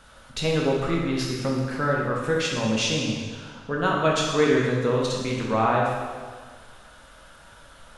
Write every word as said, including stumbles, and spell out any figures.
obtainable previously from the current or frictional machine, were not much greater than those to be derived